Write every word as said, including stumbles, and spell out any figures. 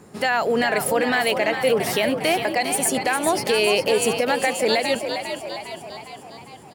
Una reforma de carácter urgente. Acá necesitamos que el sistema carcelario